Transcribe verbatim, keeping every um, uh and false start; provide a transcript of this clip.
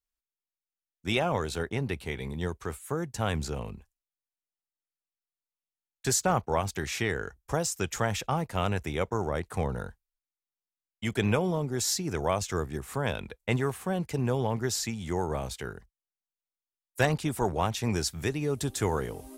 The hours are indicating in your preferred time zone. To stop roster share, press the trash icon at the upper right corner. You can no longer see the roster of your friend, and your friend can no longer see your roster. Thank you for watching this video tutorial.